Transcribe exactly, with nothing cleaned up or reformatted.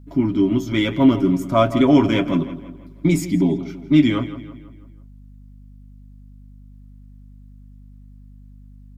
kurduğumuz ve yapamadığımız tatili orada yapalım. Mis gibi olur. Ne diyorsun?